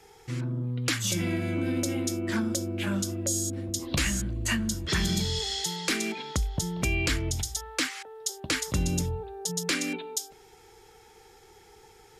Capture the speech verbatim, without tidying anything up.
주문을 걸어 탕탕탕